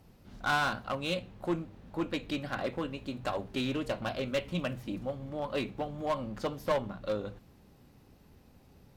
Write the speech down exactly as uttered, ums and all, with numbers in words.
อ่าเอางี้คุณคุณไปกินหาไอ้พวกนี้กินเก่ากีรู้จักไหมไอ้เม็ดที่มันสีม่วงม่วงเอ้ยม่วงม่วงส้มๆอ่ะเออ